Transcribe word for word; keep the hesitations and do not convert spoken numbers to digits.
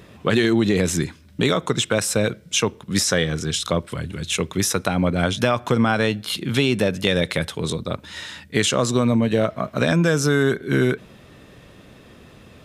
Vagy ő úgy érzi. Még akkor is persze sok visszajelzést kap, vagy, vagy sok visszatámadást, de akkor már egy védett gyereket hoz oda. És azt gondolom, hogy a, a rendező ő